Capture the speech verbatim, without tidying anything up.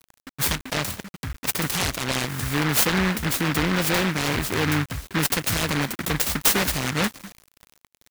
ich den Part, aber wenig Sinn in vielen Dingen gesehen, weil ich eben mich total damit identifiziert habe.